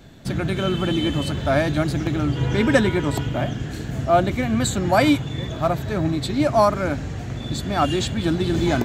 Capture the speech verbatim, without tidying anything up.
secretary के level पर delegate हो सकता है, जॉइंट सेक्रेटरी के लेवल पे भी डेलीगेट हो सकता है, लेकिन इनमें सुनवाई हर हफ्ते होनी चाहिए और इसमें आदेश भी जल्दी जल्दी आने